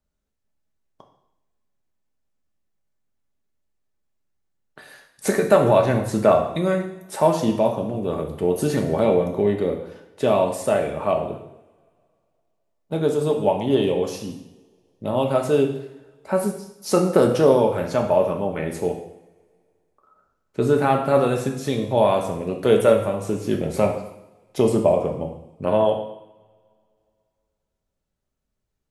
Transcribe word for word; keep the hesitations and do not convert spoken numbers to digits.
这个，但我好像知道，因为抄袭宝可梦的很多。之前我还有玩过一个叫赛尔号的，那个就是网页游戏，然后它是它是真的就很像宝可梦，没错，就是它它的那些进化啊什么的对战方式基本上就是宝可梦，然后